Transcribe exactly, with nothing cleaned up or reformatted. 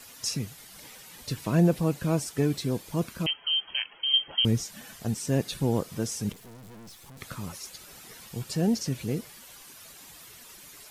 To, to find the podcast, go to your podcast and search for the Saint Albans Podcast. Alternatively,